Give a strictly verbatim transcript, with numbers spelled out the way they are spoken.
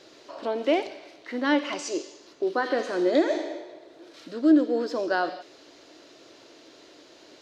그런데 그날 다시 오바다서는 누구누구 후손과